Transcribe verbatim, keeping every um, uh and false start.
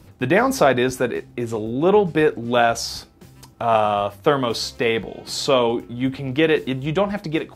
The downside is that it is a little bit less uh, thermostable. So you can get it, you don't have to get it